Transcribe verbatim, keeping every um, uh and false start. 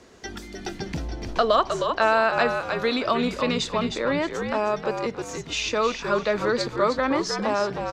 A lot. A lot. Uh, I've, I've really only finished one period, uh, but it showed how diverse the program is. Uh,